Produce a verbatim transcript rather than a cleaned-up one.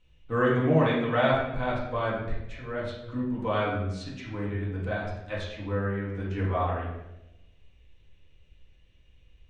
During the morning, the raft passed by the picturesque group of islands situated in the vast estuary of the Javari.